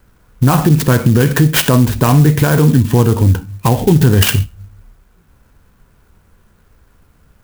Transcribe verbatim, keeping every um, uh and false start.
Nach dem Zweiten Weltkrieg stand Damenbekleidung im Vordergrund, auch Unterwäsche.